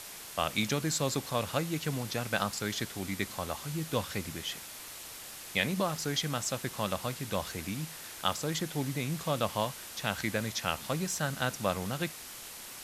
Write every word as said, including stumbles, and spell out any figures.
و ایجاد سازوکارهایی که منجر به افزایش تولید کالاهای داخلی بشه. یعنی با افزایش مصرف کالاهای داخلی، افزایش تولید این کالاها، چرخیدن چرخهای صنعت و رونق